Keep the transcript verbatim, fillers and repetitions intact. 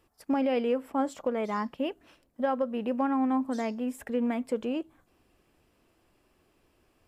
मैले अहिले first coli राखेँ र अब भिडियो बनाउनको लागि स्क्रिनमा एकचोटी